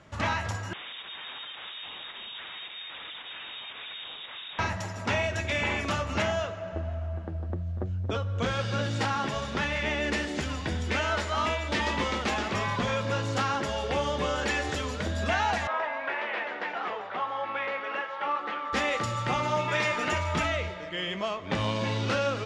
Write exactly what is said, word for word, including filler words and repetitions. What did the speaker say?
Game of love.